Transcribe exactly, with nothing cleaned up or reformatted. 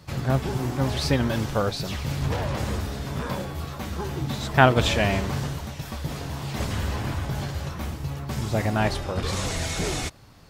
I've never seen him in person. It's kind of a shame. He's like a nice person.